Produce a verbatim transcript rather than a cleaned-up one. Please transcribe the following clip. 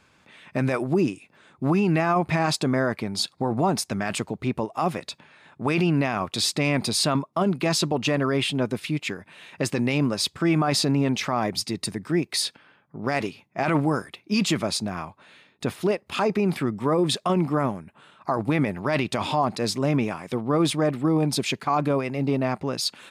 and that we, we now past Americans, were once the magical people of it, waiting now to stand to some unguessable generation of the future, as the nameless pre-Mycenaean tribes did to the Greeks, ready, at a word, each of us now, to flit piping through groves ungrown, our women ready to haunt as Lamii the rose-red ruins of Chicago and Indianapolis,